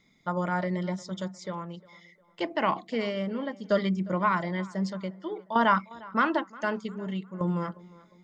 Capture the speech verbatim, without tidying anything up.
lavorare nelle associazioni, che però che nulla ti toglie di provare, nel senso che tu ora manda tanti curriculum,